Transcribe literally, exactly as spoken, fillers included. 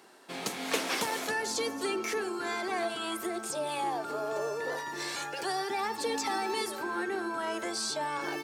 At first you think Cruella is the devil, but after time has worn away the shock.